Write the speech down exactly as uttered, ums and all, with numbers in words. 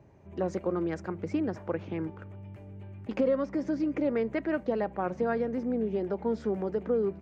las economías campesinas, por ejemplo. Y queremos que esto se incremente, pero que a la par se vayan disminuyendo consumos de productos